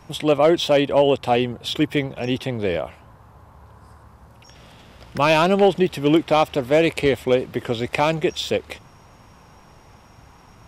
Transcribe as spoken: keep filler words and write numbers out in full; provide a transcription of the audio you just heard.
must live outside all the time, sleeping and eating there. My animals need to be looked after very carefully because they can get sick.